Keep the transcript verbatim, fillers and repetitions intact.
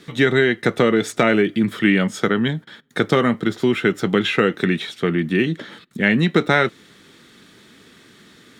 Блогеры, которые стали инфлюенсерами, к которым прислушивается большое количество людей, и они пытаются